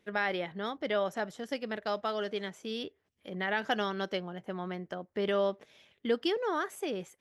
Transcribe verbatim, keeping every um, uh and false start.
varias, ¿no? Pero, o sea, yo sé que Mercado Pago lo tiene así. En naranja no, no tengo en este momento. Pero lo que uno hace es